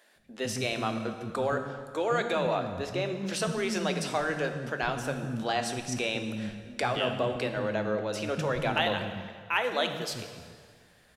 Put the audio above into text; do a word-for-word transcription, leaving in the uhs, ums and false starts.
This game, um, Gor Gorogoa. This game, for some reason, like it's harder to pronounce than last week's game, Gauno yeah. Boken or whatever it was. Hinotori Gauno Boken. I, I like this game.